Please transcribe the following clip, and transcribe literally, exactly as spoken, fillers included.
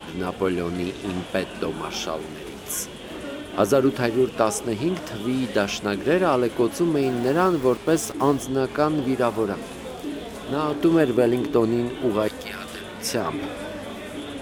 Նապոլեոնի իմպետո-մարշալներից։ հազար ութ հարյուր տասնհինգ թվի դաշնագրերը ալեկոծում էին նրան որպես անձնական վիրավորանք։ Նա ատում էր Վելինգտոնին ուղղակի ատելությամբ։